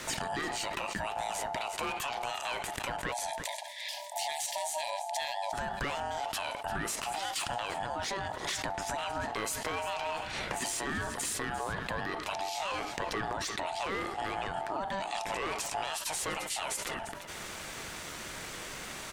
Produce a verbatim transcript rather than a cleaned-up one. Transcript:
Еще какой изобретательный этот композитор. Я сказал, я не поймите, москвич мне нужен, чтоб вы его доставили в сын Симонтоне. Потому что я на нем буду играть вместе с оркестром.